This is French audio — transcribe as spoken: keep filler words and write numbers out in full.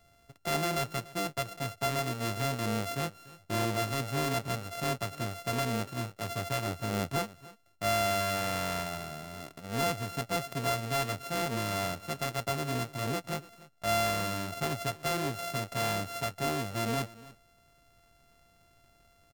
extrêmement affecté parce que justement les besoins de mission et les besoins de production parce que justement les maîtrises S F R ne fournissent pas. Moi, je ne sais pas ce qui va arriver avec ça, mais ça, quand on parle d'électronique, euh, comme certains, c'est à cause de notre